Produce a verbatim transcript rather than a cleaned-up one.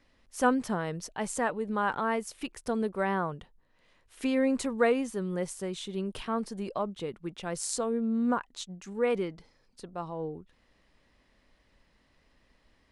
Sometimes I sat with my eyes fixed on the ground, fearing to raise them lest they should encounter the object which I so much dreaded to behold.